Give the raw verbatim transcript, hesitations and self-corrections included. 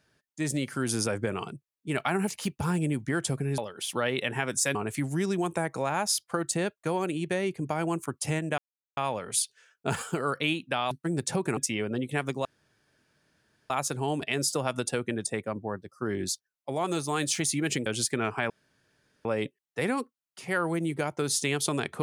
Disney cruises I've been on. You know, I don't have to keep buying a new beer token dollars, right? And have it sent on. If you really want that glass, pro tip, go on eBay. You can buy one for ten dollars uh, or eight dollars. Bring the token to you, and then you can have the glass glass at home and still have the token to take on board the cruise. Along those lines, Tracy, you mentioned, I was just going to highlight, they don't care when you got those stamps on that